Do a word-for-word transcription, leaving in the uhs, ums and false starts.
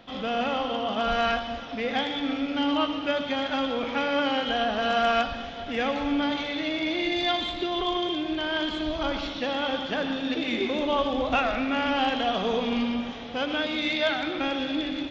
أخبارها بأن ربك أوحى لها يومئذ يصدر الناس أشتاتا ليروا أعمالهم فمن يعمل